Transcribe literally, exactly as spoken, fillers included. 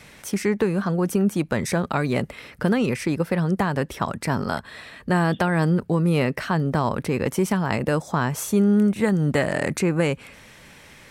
其实对于韩国经济本身而言，可能也是一个非常大的挑战了。那当然我们也看到这个接下来的话，新任的这位